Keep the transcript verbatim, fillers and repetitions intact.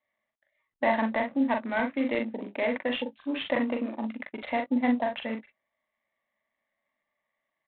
Währenddessen hat Murphy den für die Geldwäsche zuständigen Antiquitätenhändler J P